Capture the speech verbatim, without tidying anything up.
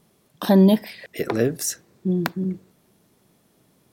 It lives. Mm-hmm.